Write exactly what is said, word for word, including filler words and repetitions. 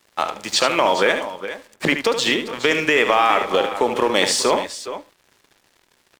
diciannove, CryptoG vendeva hardware compromesso